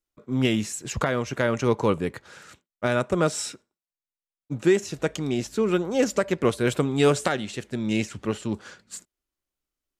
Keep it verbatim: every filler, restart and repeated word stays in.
miejsc, szukają, szukają czegokolwiek. Natomiast wy jesteście w takim miejscu, że nie jest takie proste. Zresztą nie ostaliście w tym miejscu po prostu